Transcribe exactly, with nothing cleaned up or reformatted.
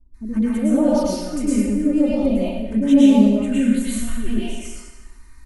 and its voice, too, the real thing, the genuine truth, is not fixed.